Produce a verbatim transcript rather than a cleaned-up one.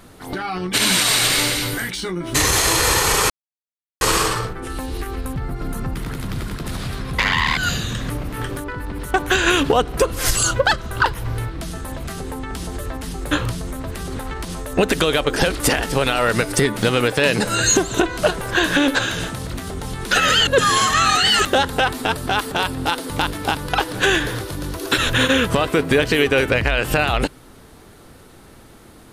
Down in there. Excellent work. What the fuck? What the go up a clip at one hour November ten? Fuck, that actually made that kind of sound.